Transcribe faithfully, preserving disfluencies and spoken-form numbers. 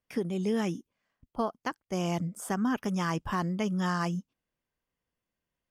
ขึ้นเรื่อยๆเพราะตั๊กแตนสามารถขยายพันธุ์ได้ง่าย